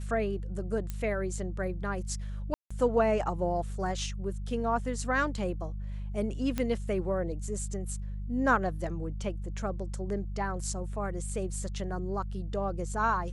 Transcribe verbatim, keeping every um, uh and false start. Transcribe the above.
afraid the good fairies and brave knights went the way of all flesh with King Arthur's Round Table, and even if they were in existence, none of them would take the trouble to limp down so far to save such an unlucky dog as I.